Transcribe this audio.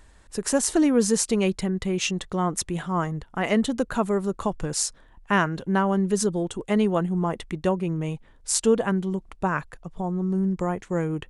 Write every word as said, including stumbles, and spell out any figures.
Successfully resisting a temptation to glance behind, I entered the cover of the coppice, and, now invisible to anyone who might be dogging me, stood and looked back upon the moon-bright road.